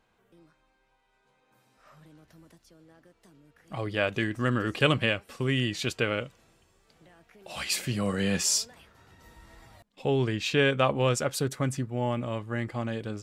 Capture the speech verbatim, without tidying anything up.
Oh yeah, dude, Rimuru, kill him here. Please, just do it. Oh, he's furious. Holy shit, that was episode twenty-one of Reincarnators.